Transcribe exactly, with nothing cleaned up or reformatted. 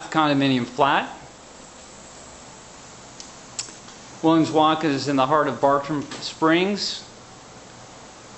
condominium flat. Williams Walk is in the heart of Bartram Springs.